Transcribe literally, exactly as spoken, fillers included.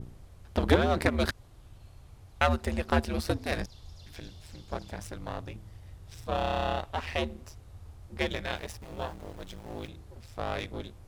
طب قبل ما نكمل بعض التعليقات اللي وصلتنا في البودكاست الماضي، فأحد قال لنا اسمه وهم مجهول، فيقول